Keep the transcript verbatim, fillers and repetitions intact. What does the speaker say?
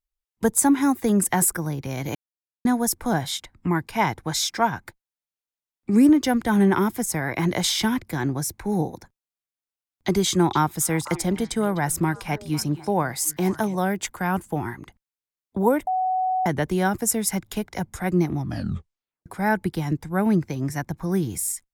But somehow things escalated. Rena was pushed. Marquette was struck. Rena jumped on an officer and a shotgun was pulled. Additional officers attempted to arrest Marquette using force, and a large crowd formed. Ward said that the officers had kicked a pregnant woman. The crowd began throwing things at the police.